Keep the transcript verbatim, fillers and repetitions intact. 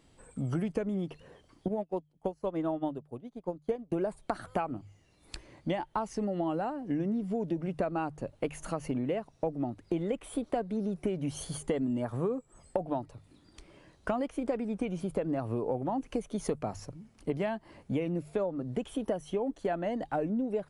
glutaminique, où on consomme énormément de produits qui contiennent de l'aspartame. Bien, à ce moment-là, le niveau de glutamate extracellulaire augmente et l'excitabilité du système nerveux augmente. Quand l'excitabilité du système nerveux augmente, qu'est-ce qui se passe? Eh bien, il y a une forme d'excitation qui amène à une ouverture